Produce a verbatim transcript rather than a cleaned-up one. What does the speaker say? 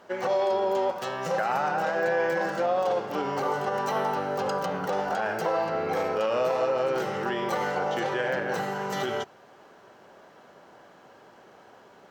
Skies are blue, and the dreams that you dare to